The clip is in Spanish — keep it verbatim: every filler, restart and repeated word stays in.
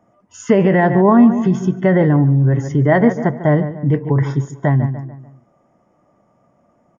Se graduó en Física de la Universidad Estatal de Kirguistán.